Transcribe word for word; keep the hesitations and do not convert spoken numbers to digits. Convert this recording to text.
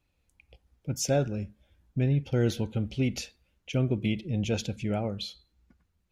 But sadly, many players will complete Jungle Beat in just a few hours.